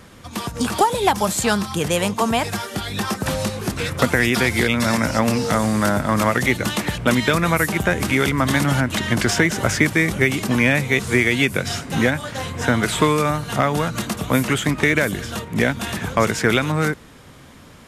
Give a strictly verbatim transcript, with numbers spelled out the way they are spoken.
¿Y cuál es la porción que deben comer? ¿Cuántas galletas equivalen a una, a un, a una, a una marraqueta? La mitad de una marraqueta equivale más o menos a entre seis a siete gall- unidades de galletas, ¿ya? Sean de soda, agua o incluso integrales, ¿ya? Ahora, si hablamos de